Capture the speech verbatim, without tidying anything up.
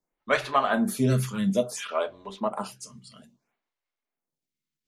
Möchte man einen fehlerfreien Satz schreiben, muss man achtsam sein.